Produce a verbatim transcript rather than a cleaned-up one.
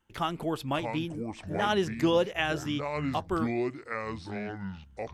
Concourse might Concourse be might not, be as good as the not as upper good as the upper